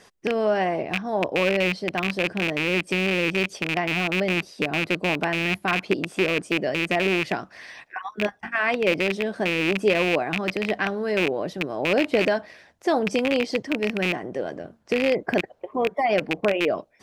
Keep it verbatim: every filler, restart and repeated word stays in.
对，然后我也是当时可能就是经历了一些情感上的问题，然后就跟我爸那边发脾气，我记得就在路上。然后呢，他也就是很理解我，然后就是安慰我什么，我就觉得这种经历是特别特别难得的，就是可能以后再也不会有。